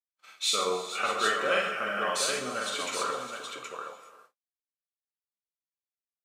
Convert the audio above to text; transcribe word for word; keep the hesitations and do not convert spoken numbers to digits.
So have a great day, and I'll see you in the next tutorial.